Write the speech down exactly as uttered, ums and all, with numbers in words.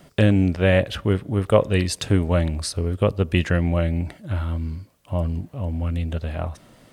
in that we've we've got these two wings. So we've got the bedroom wing um, on on one end of the house.